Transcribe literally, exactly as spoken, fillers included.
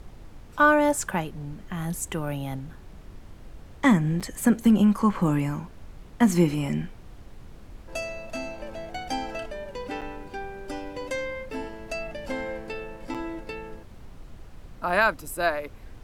R S Creighton as Dorian. And something incorporeal as Vivian. I have to say,